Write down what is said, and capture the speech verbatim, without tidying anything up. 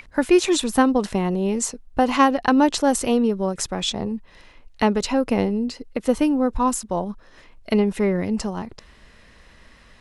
Her features resembled Fanny's, but had a much less amiable expression, and betokened, if the thing were possible, an inferior intellect.